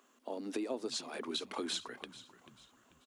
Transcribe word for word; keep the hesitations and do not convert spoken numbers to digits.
On the other side was a postscript.